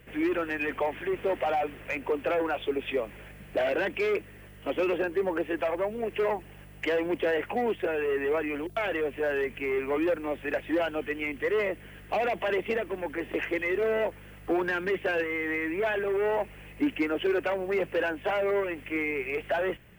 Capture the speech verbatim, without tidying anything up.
estuvieron en el conflicto para encontrar una solución. La verdad que nosotros sentimos que se tardó mucho, que hay muchas excusas de, de varios lugares, o sea, de que el gobierno de la ciudad no tenía interés. Ahora pareciera como que se generó una mesa de, de diálogo y que nosotros estamos muy esperanzados en que esta vez